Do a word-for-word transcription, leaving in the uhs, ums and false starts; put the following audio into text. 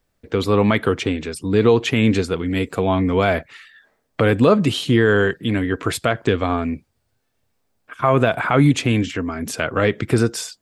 those little micro changes, little changes that we make along the way. But I'd love to hear, you know, your perspective on how that, how you changed your mindset, right? Because it's,